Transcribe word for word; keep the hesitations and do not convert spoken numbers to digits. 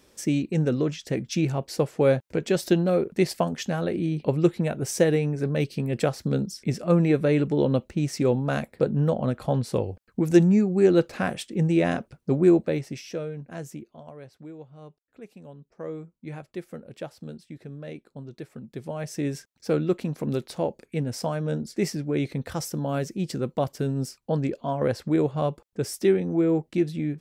see in the Logitech G Hub software. But just to note, this functionality of looking at the settings and making adjustments is only available on a P C or Mac, but not on a console. With the new wheel attached in the app, the wheelbase is shown as the R S wheel hub. Clicking on Pro, you have different adjustments you can make on the different devices. So looking from the top in assignments, this is where you can customize each of the buttons on the R S wheel hub. The steering wheel gives you